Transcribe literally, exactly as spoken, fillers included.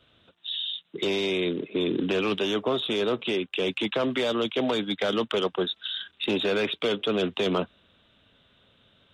eh, eh, de ruta. Yo considero que, que hay que cambiarlo, hay que modificarlo, pero pues sin ser experto en el tema.